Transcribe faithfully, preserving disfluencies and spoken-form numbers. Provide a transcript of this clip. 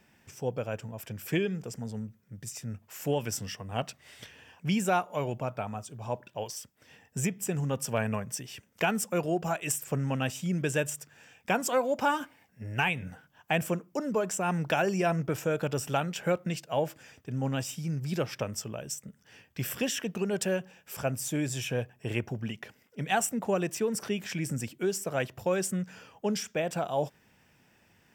Vorbereitung auf den Film, dass man so ein bisschen Vorwissen schon hat. Wie sah Europa damals überhaupt aus? siebzehnhundertzweiundneunzig. Ganz Europa ist von Monarchien besetzt. Ganz Europa? Nein. Ein von unbeugsamen Galliern bevölkertes Land hört nicht auf, den Monarchien Widerstand zu leisten. Die frisch gegründete Französische Republik. Im ersten Koalitionskrieg schließen sich Österreich, Preußen und später auch